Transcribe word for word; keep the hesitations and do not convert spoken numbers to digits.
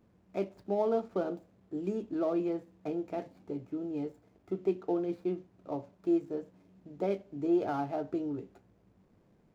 at smaller firms lead lawyers encourage their juniors to take ownership of cases that they are helping with